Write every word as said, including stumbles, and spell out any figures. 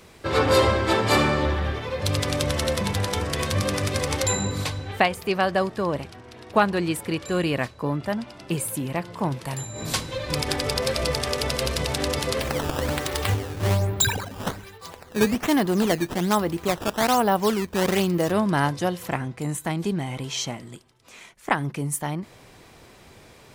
Festival d'autore, quando gli scrittori raccontano e si raccontano. L'edizione duemiladiciannove di Piazza Parola ha voluto rendere omaggio al Frankenstein di Mary Shelley. Frankenstein